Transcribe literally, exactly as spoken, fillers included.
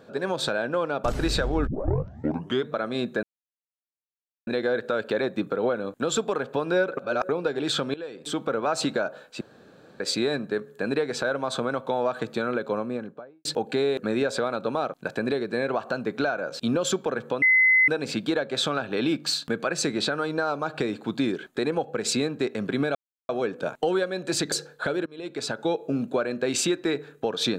Tenemos a la nona, Patricia Bull, que para mí tendría que haber estado Schiaretti, pero bueno. No supo responder a la pregunta que le hizo Milei, súper básica. Si el presidente tendría que saber más o menos cómo va a gestionar la economía en el país o qué medidas se van a tomar. Las tendría que tener bastante claras. Y no supo responder ni siquiera qué son las LELIQs. Me parece que ya no hay nada más que discutir. Tenemos presidente en primera vuelta. Obviamente ese Javier Milei que sacó un cuarenta y siete por ciento.